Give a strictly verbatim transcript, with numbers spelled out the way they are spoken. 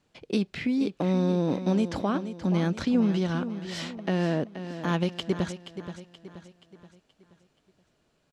Et puis, Et puis on, on est trois, on est, trois, on est un triumvirat, euh, avec des personnes.